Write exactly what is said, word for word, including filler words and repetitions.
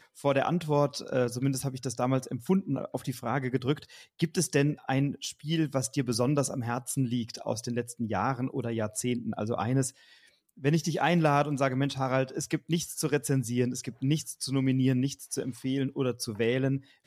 vor der Antwort, äh, zumindest habe ich das damals empfunden, auf die Frage gedrückt, gibt es denn ein Spiel, was dir besonders am Herzen liegt aus den letzten Jahren oder Jahrzehnten? Also eines, wenn ich dich einlade und sage, Mensch Harald, es gibt nichts zu rezensieren, es gibt nichts zu nominieren, nichts zu empfehlen oder zu wählen,